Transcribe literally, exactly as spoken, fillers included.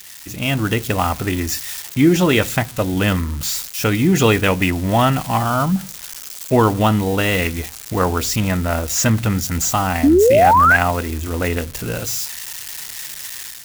and radiculopathies usually affect the limbs. So usually there'll be one arm or one leg where we're seeing the symptoms and signs, the abnormalities related to this.